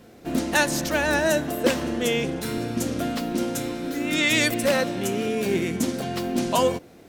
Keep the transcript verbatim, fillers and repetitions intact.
has strengthened me, lifted me. Oh.